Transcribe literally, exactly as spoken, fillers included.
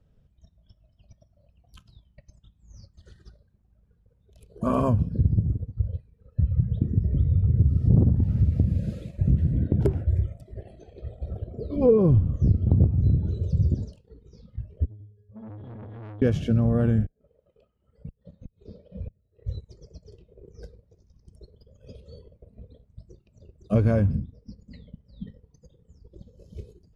Oh. Oh. Suggestion already. Okay.